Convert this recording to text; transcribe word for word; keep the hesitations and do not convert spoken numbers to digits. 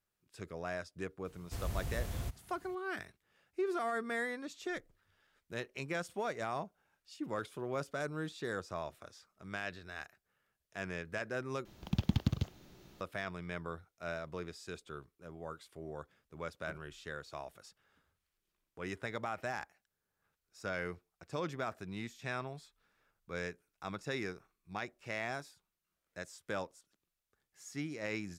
took a last dip with him and stuff like that. He's fucking lying. He was already marrying this chick. And guess what, y'all? She works for the West Baton Rouge Sheriff's Office. Imagine that. And if that doesn't look... A family member, uh, I believe his sister, that works for the West Baton Rouge Sheriff's Office. What do you think about that? So I told you about the news channels, but I'm going to tell you, Mike Kaz, that's spelled C A